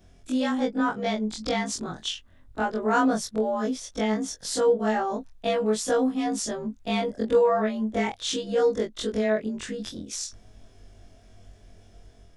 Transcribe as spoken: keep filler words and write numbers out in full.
Dia had not meant to dance much, but the Ramos boys danced so well and were so handsome and adoring that she yielded to their entreaties.